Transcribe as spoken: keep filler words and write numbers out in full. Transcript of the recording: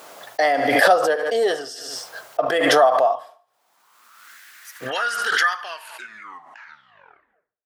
And because there is a big drop-off. Was the drop-off